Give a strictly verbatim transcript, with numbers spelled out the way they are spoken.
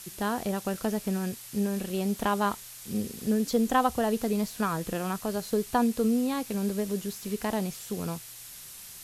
era qualcosa che non, non rientrava, non c'entrava con la vita di nessun altro, era una cosa soltanto mia che non dovevo giustificare a nessuno.